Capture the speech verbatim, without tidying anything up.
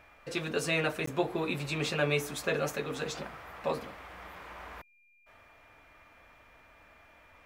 wydarzenie na Facebooku i widzimy się na miejscu czternastego września. Pozdro.